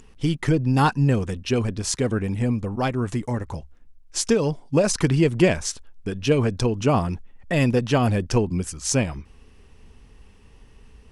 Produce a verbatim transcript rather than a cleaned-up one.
He could not know that Joe had discovered in him the writer of the article. Still, less could he have guessed that Joe had told John, and that John had told Missus Sam.